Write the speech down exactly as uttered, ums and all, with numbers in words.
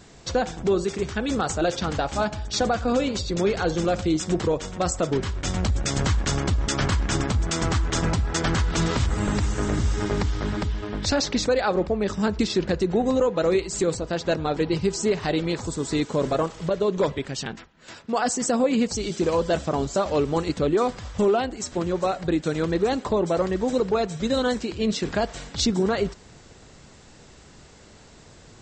با ذکر همین مسئله چند دفعه شبکه‌های اجتماعی از جمله فیسبوک را بسته بود. شش کشور اروپا می‌خواهند که شرکت گوگل را برای سیاستش در مورد حفظ حریم خصوصی کاربران به دادگاه بکشند. مؤسسه‌های حفظ اطلاعات در فرانسه، آلمان، ایتالیا، هلند، اسپانیا و بریتانیا می‌گویند کاربران گوگل باید بدانند که این شرکت چگونه